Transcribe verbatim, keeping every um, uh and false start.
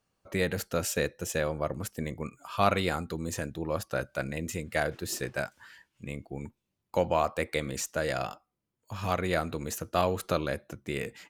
tiedostaa se, että se on varmasti niin kuin harjaantumisen tulosta, että on ensin käyty sitä niin kuin kovaa tekemistä ja harjaantumista taustalle, että tie,